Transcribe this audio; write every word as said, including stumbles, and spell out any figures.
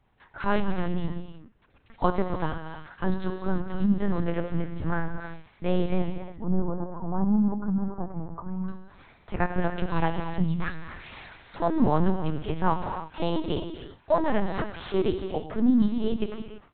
가을하연이 어제보다 아주 조금 더 힘든 오늘을 보냈지만 내일은 오늘보다 더 많이 행복한 하루가 될 거예요. 제가 그렇게 바라겠습니다. 손원우님께서 헤이디 오늘은 확실히 오프닝이 헤이디